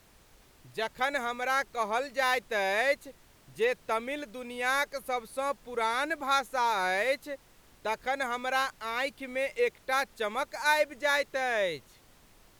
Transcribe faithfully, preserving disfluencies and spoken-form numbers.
जखन हमरा कहल जाइत अछि जे तमिल दुनियाक सबसँ पुरान भाषा अछि तखन हमरा आँखिमे एकटा चमक आबि जाइत अछि।